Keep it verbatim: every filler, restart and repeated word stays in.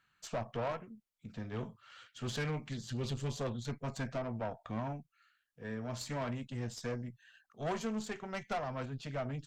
satisfatório, entendeu? Se você não se você for sozinho, você pode sentar no balcão. É uma senhorinha que recebe. Hoje eu não sei como é que tá lá, mas antigamente